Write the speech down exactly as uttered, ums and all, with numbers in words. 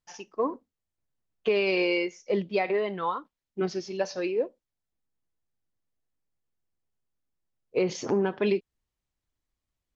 clásico, que es El diario de Noah. No sé si la has oído. Es una película.